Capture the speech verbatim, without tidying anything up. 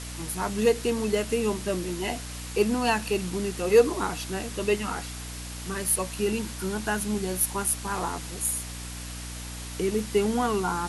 sabe? Do jeito que tem mulher, tem homem também, né? Ele não é aquele bonitão, eu não acho, né? Eu também não acho. Mas só que ele encanta as mulheres com as palavras. Ele tem uma lábia.